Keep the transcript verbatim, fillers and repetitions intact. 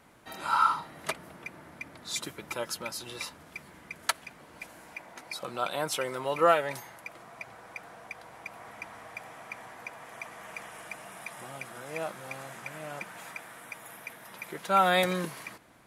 Stupid text messages. So I'm not answering them while driving. Come on, hurry up, man, hurry up. Take your time.